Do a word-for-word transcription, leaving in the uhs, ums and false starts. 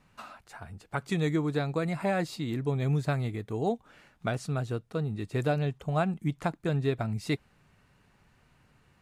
자, 이제 박지원 외교부 장관이 하야시 일본 외무상에게도 말씀하셨던 이제 재단을 통한 위탁 변제 방식